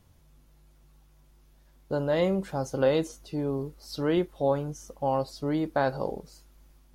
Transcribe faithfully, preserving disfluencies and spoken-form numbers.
The name translates to "three points" or "three battles".